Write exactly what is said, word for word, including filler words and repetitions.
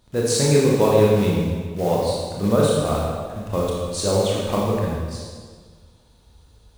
That singular body of men was, for the most part, composed of zealous Republicans.